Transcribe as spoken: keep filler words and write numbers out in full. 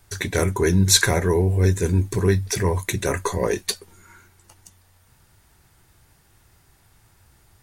gyda'r gwynt carw oedd yn brwydro gyda'r coed.